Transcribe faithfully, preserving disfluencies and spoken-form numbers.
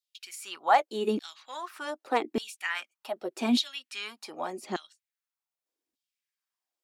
to see what eating a whole food plant-based diet can potentially do to one's health.